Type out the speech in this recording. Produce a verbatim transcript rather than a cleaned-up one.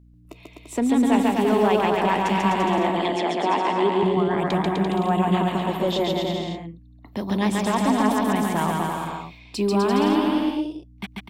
Sometimes, Sometimes I feel like I've got to have another answer. I've got, I need more. I don't know. I don't have a vision. But when I stop and ask myself, do I